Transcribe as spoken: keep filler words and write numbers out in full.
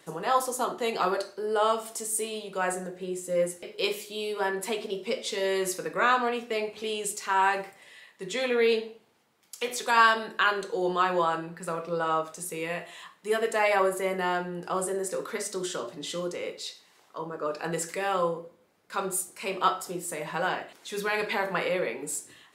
someone else or something. I would love to see you guys in the pieces. If you um, take any pictures for the gram or anything, please tag the jewellery Instagram and or my one, because I would love to see it. The other day I was in um, I was in this little crystal shop in Shoreditch. Oh my god, and this girl comes came up to me to say hello. She was wearing a pair of my earrings.